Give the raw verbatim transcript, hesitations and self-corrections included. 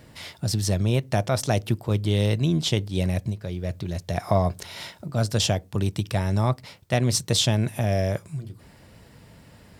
az üzemét. Tehát azt látjuk, hogy nincs egy ilyen etnikai vetülete a gazdaságpolitikának. Természetesen mondjuk